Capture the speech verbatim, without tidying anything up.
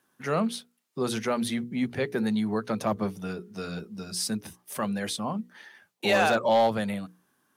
drums? Those are drums you, you picked and then you worked on top of the, the, the synth from their song? Or yeah. is that all Van Halen?